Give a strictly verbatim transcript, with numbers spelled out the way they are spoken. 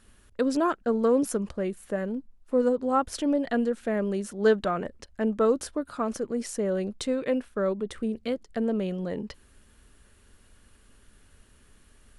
It was not a lonesome place then, for the lobstermen and their families lived on it, and boats were constantly sailing to and fro between it and the mainland.